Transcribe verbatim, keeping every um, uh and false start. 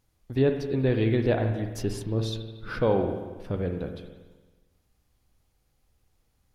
wird in der Regel der Anglizismus "Show" verwendet.